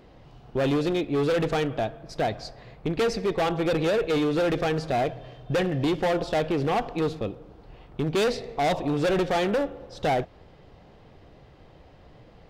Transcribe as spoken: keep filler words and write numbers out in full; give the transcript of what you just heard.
while using user defined stacks. In case if you configure here a user defined stack, then default stack is not useful. In case of user defined stack,